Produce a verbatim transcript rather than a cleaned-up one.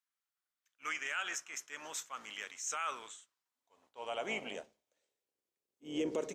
Lo ideal es que estemos familiarizados con toda la Biblia. Y en particular,